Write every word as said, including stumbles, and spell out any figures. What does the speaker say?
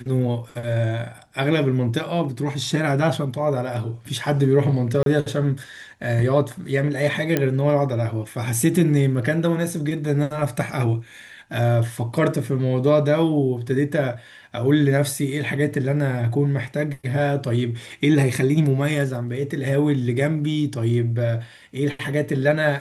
انه آه، اغلب المنطقه بتروح الشارع ده عشان تقعد على قهوه، مفيش حد بيروح المنطقه دي عشان آه، يقعد يعمل اي حاجه غير ان هو يقعد على قهوه. فحسيت ان المكان ده مناسب جدا ان انا افتح قهوه. آه، فكرت في الموضوع ده وابتديت اقول لنفسي ايه الحاجات اللي انا هكون محتاجها. طيب ايه اللي هيخليني مميز عن بقيه القهاوي اللي جنبي؟ طيب آه، ايه الحاجات اللي انا